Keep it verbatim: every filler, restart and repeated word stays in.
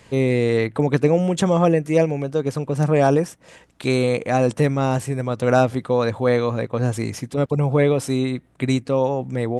eh, como que tengo mucha más valentía al momento de que son cosas reales que al tema cinematográfico, de juegos, de cosas así. Si tú me pones un juego, sí grito, me voy